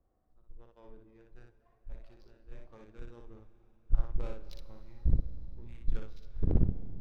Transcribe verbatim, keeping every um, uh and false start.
و قابلیت تک زنده کایلا را هم بررسی کنیم، او اینجاست.